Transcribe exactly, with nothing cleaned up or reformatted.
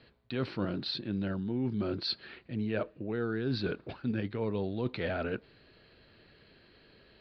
difference in their movements, and yet where is it when they go to look at it?